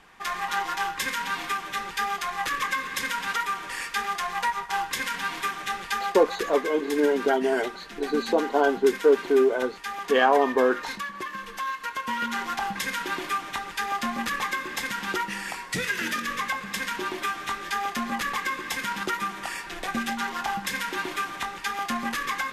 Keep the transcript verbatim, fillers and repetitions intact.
Books of engineering dynamics. This is sometimes referred to as the Allenberts.